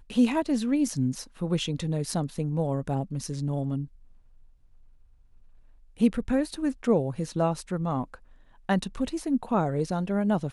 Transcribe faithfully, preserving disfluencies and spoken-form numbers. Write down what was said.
He had his reasons for wishing to know something more about Missus Norman. He proposed to withdraw his last remark, and to put his inquiries under another